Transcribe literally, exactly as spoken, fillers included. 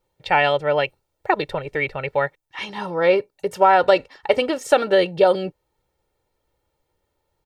child. We're like probably twenty-three, twenty-four. I know, right? It's wild. Like, I think of some of the young